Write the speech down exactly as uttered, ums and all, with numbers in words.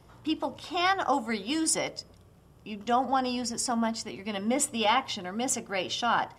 People can overuse it. You don't want to use it so much that you're going to miss the action or miss a great shot.